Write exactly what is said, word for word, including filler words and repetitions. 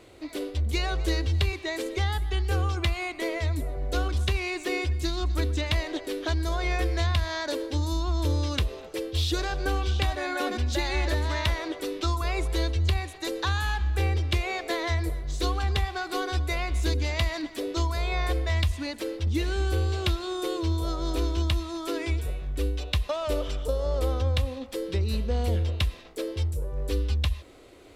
Guilty feet has got no rhythm. Oh, it's easy to pretend. I know you're not a fool. Should have known better on a cheat a friend. The wasted chance that I've been given. So we're never gonna dance again the way I dance with you. Oh, oh, baby.